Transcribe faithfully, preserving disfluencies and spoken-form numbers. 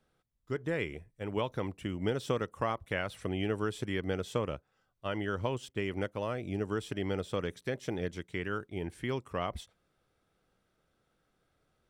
Good day, and welcome to Minnesota Cropcast from the University of Minnesota. I'm your host, Dave Nicolai, University of Minnesota Extension Educator in Field Crops.